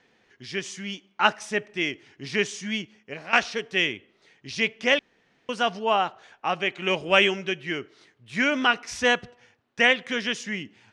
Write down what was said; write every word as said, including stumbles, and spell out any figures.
Je suis accepté, je suis racheté. J'ai quelque chose à voir avec le royaume de Dieu. Dieu m'accepte tel que je suis.